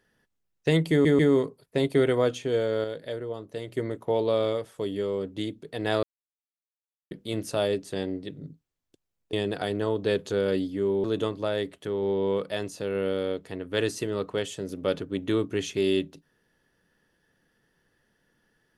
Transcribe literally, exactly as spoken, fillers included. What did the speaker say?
Thank you. Thank you very much, uh, everyone. Thank you, Mykola, for your deep analysis, insights, and and I know that uh, you really don't like to answer uh, kind of very similar questions, but we do appreciate